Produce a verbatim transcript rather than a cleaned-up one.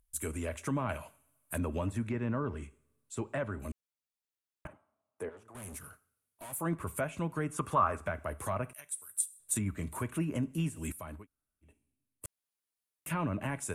go the extra mile, and the ones who get in early, so everyone. There's Grainger, offering professional-grade supplies backed by product experts, so you can quickly and easily find what you need. Count on access